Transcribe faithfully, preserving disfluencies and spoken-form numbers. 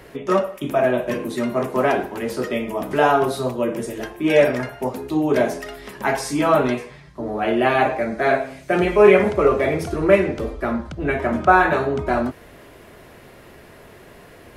Y para la percusión corporal, por eso tengo aplausos, golpes en las piernas, posturas, acciones como bailar, cantar. También podríamos colocar instrumentos, una campana, un tambor.